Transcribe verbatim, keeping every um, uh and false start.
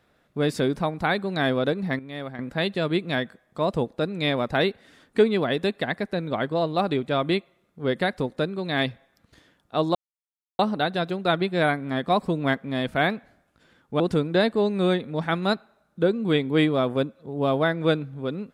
Về sự thông thái của Ngài và đấng hằng nghe và hằng thấy cho biết Ngài có thuộc tính nghe và thấy. Cứ như vậy, tất cả các tên gọi của Allah đều cho biết về các thuộc tính của Ngài. Allah đã cho chúng ta biết rằng Ngài có khuôn mặt, Ngài phán: Và Thượng Đế của ngươi, Muhammad, đấng quyền uy và vinh và quang vinh, vĩnh